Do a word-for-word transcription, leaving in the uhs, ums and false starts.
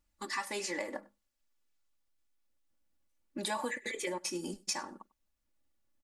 喝咖啡之类的。你觉得会受这些东西影响吗？